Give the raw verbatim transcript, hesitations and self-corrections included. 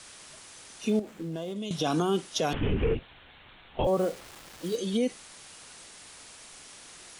क्यों नए में जाना चाहिए। और ये, ये